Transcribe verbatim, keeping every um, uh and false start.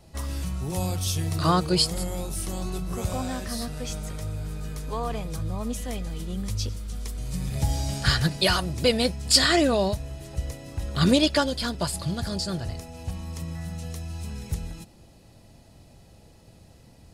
科学室。ここが科学室。ウォーレンの脳みそへの入り口。あ、やっべ、めっちゃあるよ。アメリカのキャンパスこんな感じなんだね。